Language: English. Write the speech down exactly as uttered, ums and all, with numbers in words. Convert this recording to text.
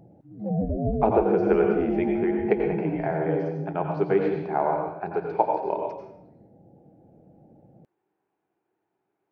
Other facilities include picnicking areas, an observation tower, and a tot lot.